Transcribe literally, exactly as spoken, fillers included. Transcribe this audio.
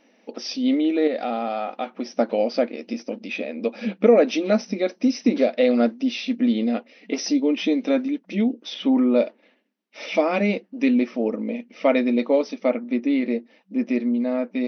simile a, a questa cosa che ti sto dicendo. Però la ginnastica artistica è una disciplina e si concentra di più sul fare delle forme, fare delle cose, far vedere determinate